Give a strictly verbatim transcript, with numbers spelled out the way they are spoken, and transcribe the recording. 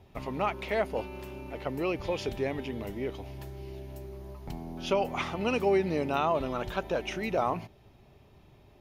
If I'm not careful, I come really close to damaging my vehicle. So I'm going to go in there now and I'm going to cut that tree down.